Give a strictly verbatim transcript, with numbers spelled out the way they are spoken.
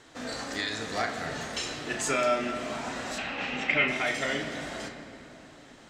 Yeah, it's a black card. It's um, it's kind of high card.